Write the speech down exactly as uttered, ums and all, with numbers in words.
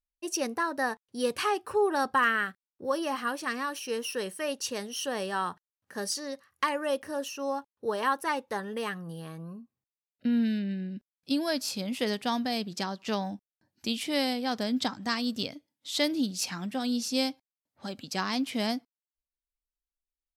你捡到的也太酷了吧！我也好想要学水肺潜水哦。可是艾瑞克说我要再等两年。嗯，因为潜水的装备比较重，的确要等长大一点，身体强壮一些，会比较安全。